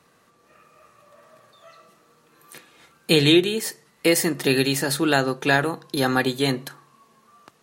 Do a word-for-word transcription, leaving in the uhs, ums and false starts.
El iris es entre gris azulado claro y amarillento.